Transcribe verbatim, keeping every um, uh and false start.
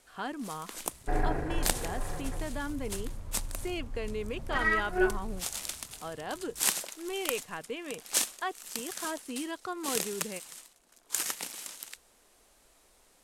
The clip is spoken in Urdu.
ہر ماہ اپنی دس فیصد آمدنی سیو کرنے میں کامیاب رہا ہوں اور اب میرے کھاتے میں اچھی خاصی رقم موجود ہے۔